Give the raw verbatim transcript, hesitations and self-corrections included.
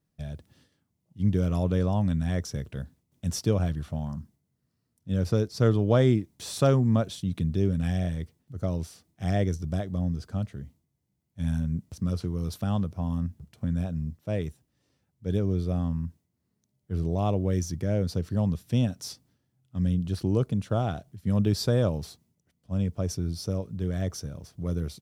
You can do it all day long in the ag sector and still have your farm. You know, so, so there's a way, so much you can do in ag, because ag is the backbone of this country. And it's mostly what it was founded upon, between that and faith. But it was, um, there's a lot of ways to go. And so if you're on the fence, I mean, just look and try it. If you want to do sales, plenty of places to sell, do ag sales, whether it's